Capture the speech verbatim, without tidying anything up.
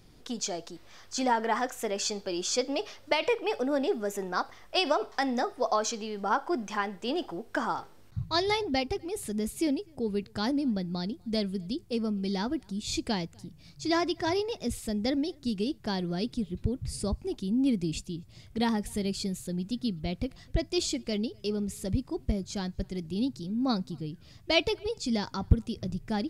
की जाएगी। जिला ग्राहक संरक्षण परिषद में बैठक में उन्होंने वजन माप एवं अन्न व औषधि विभाग को ध्यान देने को कहा। ऑनलाइन बैठक में सदस्यों ने कोविड काल में मनमानी, दर वृद्धि एवं मिलावट की शिकायत की। जिलाधिकारी ने इस संदर्भ में की गई कार्रवाई की रिपोर्ट सौंपने के निर्देश दिए। ग्राहक संरक्षण समिति की बैठक प्रत्यक्ष करने एवं सभी को पहचान पत्र देने की मांग की गई। बैठक में जिला आपूर्ति अधिकारी